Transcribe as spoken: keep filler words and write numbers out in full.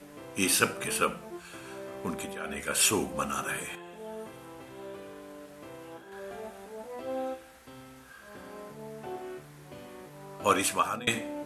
ये सब के सब उनके जाने का शोक मना रहे। और इस बहाने